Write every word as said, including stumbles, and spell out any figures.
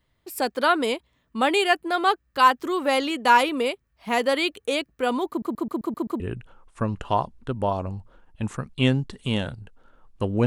सत्रह मे मणिरत्नमक कात्रु वैली दाई मे हैदरीक एक प्रमुख from top to bottom and from end to end. The